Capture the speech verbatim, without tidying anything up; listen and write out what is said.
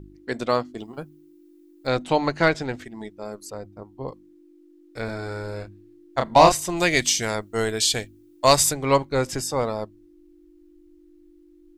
Bir dram filmi. Ee, Tom McCarthy'nin filmiydi abi zaten bu. Ee, ya Boston'da geçiyor abi böyle şey. Boston Globe gazetesi var abi.